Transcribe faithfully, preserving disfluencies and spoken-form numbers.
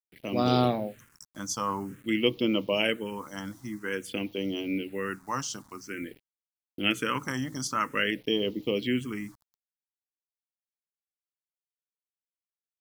Wow. And so we looked in the Bible, and he read something, and the word worship was in it. And I said, okay, you can stop right there, because usually